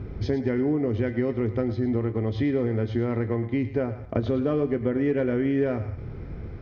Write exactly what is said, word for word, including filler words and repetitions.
Presente algunos, ya que otros están siendo reconocidos en la ciudad de Reconquista, al soldado que perdiera la vida